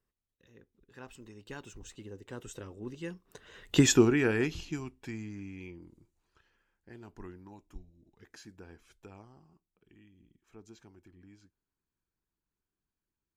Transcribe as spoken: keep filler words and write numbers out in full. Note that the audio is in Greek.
γράψουν τη δικιά τους μουσική και τα δικά τους τραγούδια. Και η ιστορία έχει ότι ένα πρωινό του εξήντα επτά η Φραντζέσκα με τη Λίζ